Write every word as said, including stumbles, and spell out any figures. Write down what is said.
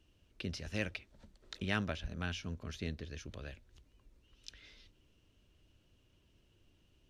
quien se acerque. Y ambas, además, son conscientes de su poder.